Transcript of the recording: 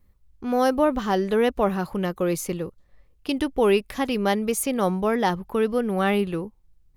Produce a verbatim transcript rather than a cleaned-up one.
মই বৰ ভালদৰে পঢ়া শুনা কৰিছিলোঁ কিন্তু পৰীক্ষাত ইমান বেছি নম্বৰ লাভ কৰিব নোৱাৰিলোঁ।